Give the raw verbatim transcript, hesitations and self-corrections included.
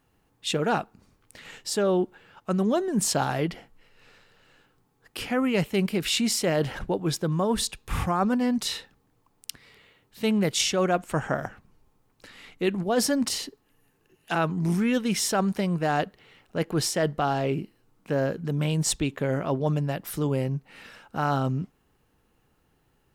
showed up. So on the women's side, Carrie, I think if she said what was the most prominent thing that showed up for her, it wasn't um, really something that like was said by the the main speaker, a woman that flew in. Um,